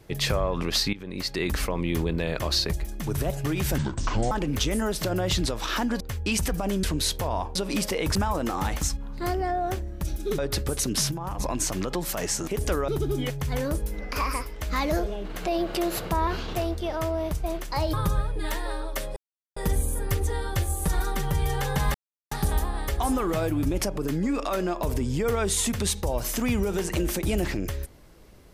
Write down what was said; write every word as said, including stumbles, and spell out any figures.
a child receive an Easter egg from you when they are sick. With that brief and kind and generous donations of hundreds of Easter bunnies from Spa of Easter eggs, Mel and I. Hello. To put some smiles on some little faces. Hit the road. Hello. Uh, hello. Thank you, Spa. Thank you, O F M. I On the road, we met up with a new owner of the Euro Super Spa Three Rivers in Vereeniging.